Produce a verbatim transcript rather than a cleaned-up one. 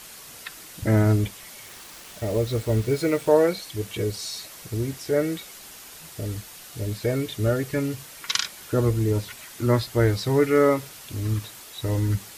And I also found this in a forest, which is wheat sand, some one cent, American, probably was lost by a soldier, and some